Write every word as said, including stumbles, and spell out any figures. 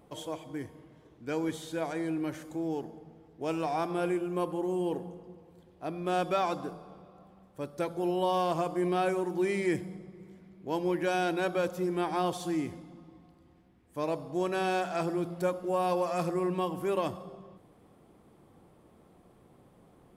وصحبه ذوي السعي المشكور والعمل المبرور. أما بعد، فاتقوا الله بما يرضيه ومجانبة معاصيه، فربنا أهل التقوى وأهل المغفرة.